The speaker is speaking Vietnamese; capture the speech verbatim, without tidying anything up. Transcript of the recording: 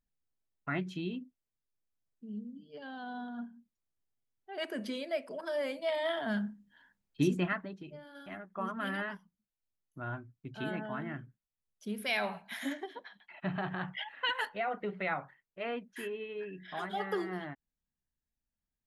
Khoái chí. Chí, ờ, cái từ chí này cũng hơi ấy nha. Chí Chí, ch đấy chị, ờ, em có chí mà. ch. Vâng, từ chí này có Ờ, nha. chí phèo. Eo từ phèo. Ê chị, khó Ô, từ nha.